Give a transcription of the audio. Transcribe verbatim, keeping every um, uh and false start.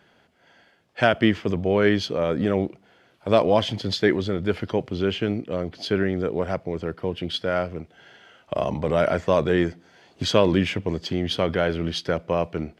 happy for the boys. Uh, you know, I thought Washington State was in a difficult position um, considering that what happened with their coaching staff. And um, but I, I thought they, you saw the leadership on the team. You saw guys really step up and